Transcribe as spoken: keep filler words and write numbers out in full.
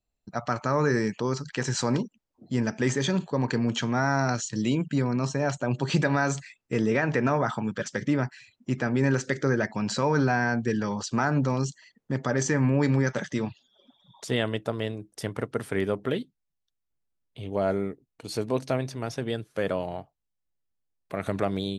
apartado de todo eso que hace Sony. Y en la PlayStation como que mucho más limpio, no sé, hasta un poquito más elegante, ¿no? Bajo mi perspectiva. Y también el aspecto de la consola, de los mandos, me parece muy, muy atractivo. Sí, a mí también siempre he preferido Play. Igual, pues Xbox también se me hace bien, pero por ejemplo, a mí